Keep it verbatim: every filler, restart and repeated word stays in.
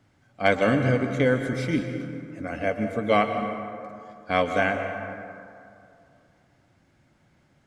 I learned how to care for sheep, and I haven't forgotten how that